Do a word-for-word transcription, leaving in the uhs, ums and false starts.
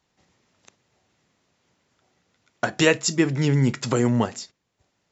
опять тебе в дневник твою мать